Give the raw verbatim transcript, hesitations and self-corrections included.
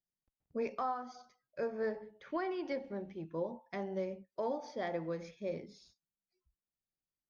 We asked over twenty different people and they all said it was his.